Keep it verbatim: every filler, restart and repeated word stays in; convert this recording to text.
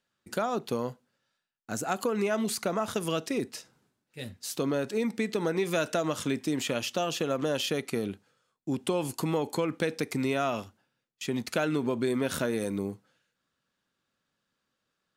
נקרא אותו, אז הכל נהיה מוסכמה חברתית. כן. זאת אומרת, אם פתאום אני ואתה מחליטים שהשטר של המאה שקל הוא טוב כמו כל פתק נייר שנתקלנו בו בימי חיינו,